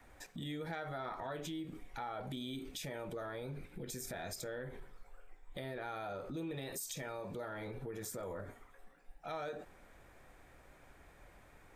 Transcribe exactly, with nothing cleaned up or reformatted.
You have uh, R G B channel blurring, which is faster, and uh, luminance channel blurring, which is slower. Uh,